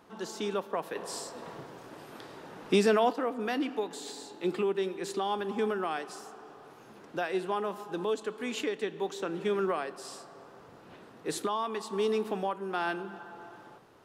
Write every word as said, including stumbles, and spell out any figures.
The Seal of Prophets. He's an author of many books, including Islam and Human Rights. That is one of the most appreciated books on human rights. Islam, its meaning for modern man,